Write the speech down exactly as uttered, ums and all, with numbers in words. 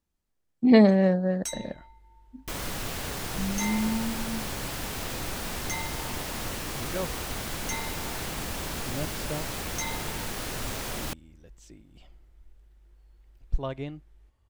へえ。うーん。Here we go. Next up, let's see, let's see. Plugin.